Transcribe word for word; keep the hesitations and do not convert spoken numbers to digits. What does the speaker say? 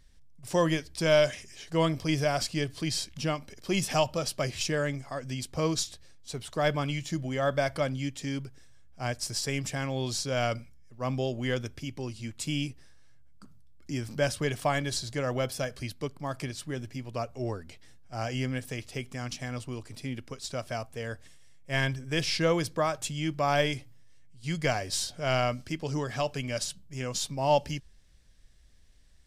Before we get uh, going, please ask you, please jump, please help us by sharing our, these posts. Subscribe on YouTube. We are back on YouTube. Uh, it's the same channel as uh, Rumble. We are the People U T. The best way to find us is go to our website. Please bookmark it. It's we are the people dot org. Uh, even if they take down channels, we will continue to put stuff out there. And this show is brought to you by you guys, um, people who are helping us, you know, small people.